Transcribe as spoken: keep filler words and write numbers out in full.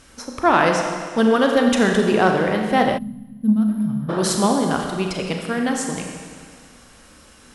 surprised when one of them turned to the other and fed it. The mother hummer was small enough to be taken for a nestling.